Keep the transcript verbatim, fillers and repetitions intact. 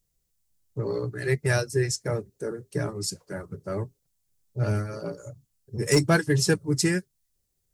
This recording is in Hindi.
तो मेरे ख्याल से इसका उत्तर क्या हो सकता है, बताओ। अ, एक बार फिर से पूछिए।